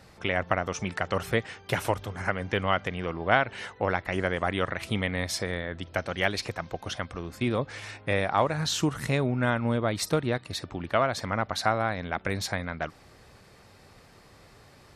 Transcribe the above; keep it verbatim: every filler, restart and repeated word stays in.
nuclear para dos mil catorce, que afortunadamente no ha tenido lugar, o la caída de varios regímenes eh, dictatoriales que tampoco se han producido. Eh, ahora surge una nueva historia que se publicaba la semana pasada en la prensa en Andalucía.